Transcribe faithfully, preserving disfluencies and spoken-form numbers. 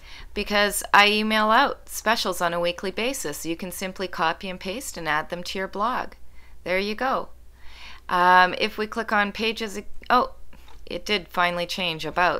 because I email out specials on a weekly basis. You can simply copy and paste and add them to your blog. There you go. Um, if we click on pages, oh, it did finally change about.